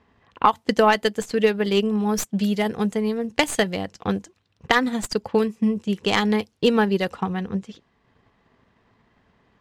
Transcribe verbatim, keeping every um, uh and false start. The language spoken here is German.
auch bedeutet, dass du dir überlegen musst, wie dein Unternehmen besser wird. Und dann hast du Kunden, die gerne immer wieder kommen und dich